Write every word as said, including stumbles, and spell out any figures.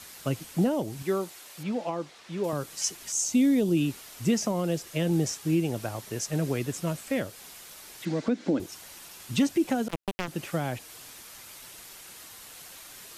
Like, no, you're you are you are serially dishonest and misleading about this in a way that's not fair. Two more quick points. Just because I want the trash